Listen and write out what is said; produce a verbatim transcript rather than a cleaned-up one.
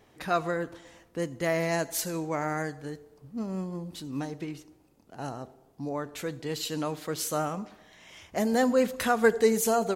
cover the dads who are the hmm, maybe uh, more traditional for some. And then we've covered these other